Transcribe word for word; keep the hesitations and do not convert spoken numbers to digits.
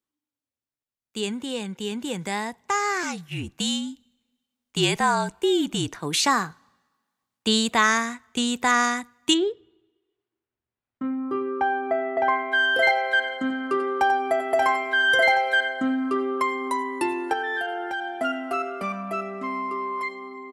点点点点的大雨滴，跌到弟弟头上，滴答滴答滴。